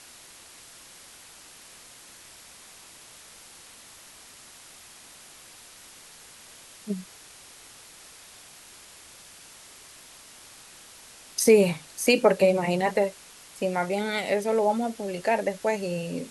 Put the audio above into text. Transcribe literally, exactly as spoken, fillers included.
Sí, sí, porque imagínate, si más bien eso lo vamos a publicar después y